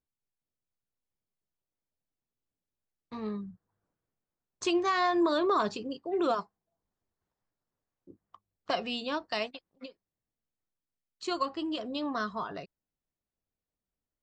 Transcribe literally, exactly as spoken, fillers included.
Ừ. Sinh than mới mở chị nghĩ cũng được. Tại vì nhá, cái những, những chưa có kinh nghiệm nhưng mà họ lại